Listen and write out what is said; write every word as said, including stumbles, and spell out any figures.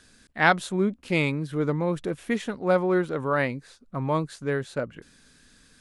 Absolute kings were the most efficient levelers of ranks amongst their subjects.